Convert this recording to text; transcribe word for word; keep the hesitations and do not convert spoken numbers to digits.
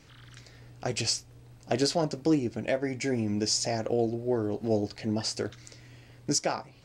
I just, I just want to believe in every dream this sad old world can muster. This guy,